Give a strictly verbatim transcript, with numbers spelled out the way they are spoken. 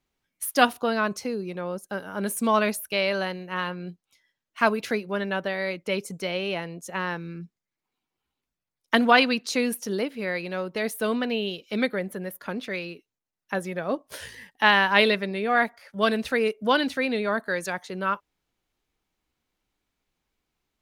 stuff going on too, you know, s- uh, on a smaller scale, and um, how we treat one another day to day, and um, and why we choose to live here. You know, there's so many immigrants in this country, as you know. Uh, I live in New York. One in three, one in three New Yorkers are actually not